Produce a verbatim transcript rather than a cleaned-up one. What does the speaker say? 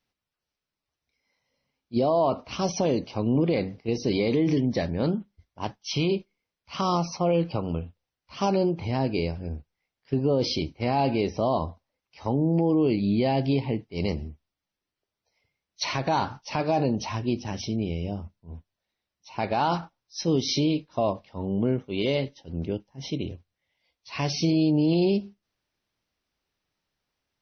여 타설 경물엔, 그래서 예를 들자면 마치 타설 경물, 타는 대학이에요. 그것이 대학에서 경물을 이야기할 때는 자가, 자가는 자기 자신이에요. 자가 수시 거 경물 후에 전교 타실이요. 자신이